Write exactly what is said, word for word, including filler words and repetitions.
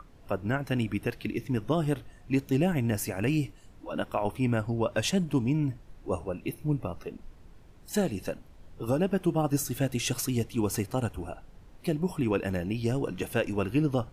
قد نعتني بترك الإثم الظاهر لاطلاع الناس عليه، ونقع فيما هو أشد منه وهو الإثم الباطن. ثالثا، غلبة بعض الصفات الشخصية وسيطرتها، كالبخل والأنانية والجفاء والغلظة